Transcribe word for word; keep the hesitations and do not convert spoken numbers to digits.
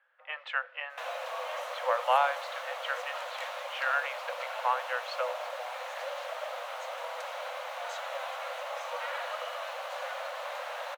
enter into our lives, to enter into the journeys that we find ourselves on.